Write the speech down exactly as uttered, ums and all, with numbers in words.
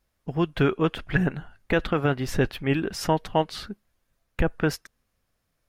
Route de Haute Plaine, quatre-vingt-dix-sept mille cent trente Capesterre